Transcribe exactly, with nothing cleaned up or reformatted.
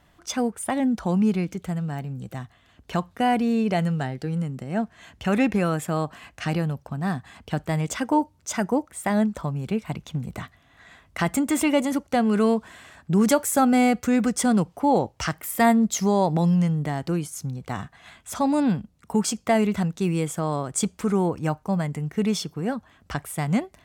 차곡 쌓은 더미를 뜻하는 말입니다. 벽가리라는 말도 있는데요. 벼를 베어서 가려놓거나 볕단을 차곡차곡 쌓은 더미를 가리킵니다. 같은 뜻을 가진 속담으로 노적섬에 불 붙여놓고 박산 주워 먹는다도 있습니다. 섬은 곡식 따위를 담기 위해서 지프로 엮어 만든 그릇이고요. 박산은